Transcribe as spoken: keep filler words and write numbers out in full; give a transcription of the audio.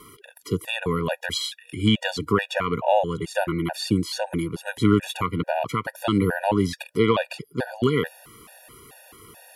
to Theodore, like, there's, he does a great job at all that he's done. I mean, I've seen so many of his movies. We were just talking about Tropic Thunder and all these, they're like, they're hilarious.